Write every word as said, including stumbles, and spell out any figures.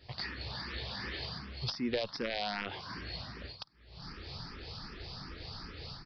You see that uh,